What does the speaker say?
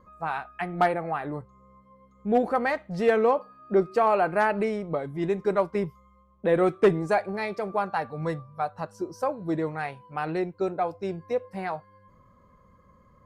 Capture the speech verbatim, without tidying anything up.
và anh bay ra ngoài luôn. Muhammad Diallo được cho là ra đi bởi vì lên cơn đau tim, để rồi tỉnh dậy ngay trong quan tài của mình và thật sự sốc vì điều này mà lên cơn đau tim tiếp theo.